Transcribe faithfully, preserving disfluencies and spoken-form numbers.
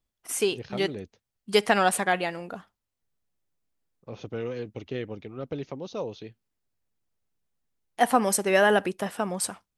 Sí, de yo, Hamlet. yo esta no la sacaría nunca. O sea, pero eh, ¿por qué? ¿Porque en una peli famosa o sí? Es famosa, te voy a dar la pista, es famosa.